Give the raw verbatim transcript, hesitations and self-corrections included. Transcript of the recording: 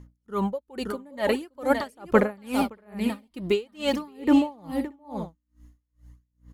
ரொம்ப பிடிக்கும்னு நிறைய பரோட்டா சாப்பிடுறானே, நாளைக்கு பேதி எதுவும் ஆயிடுமோ ஆயிடுமோ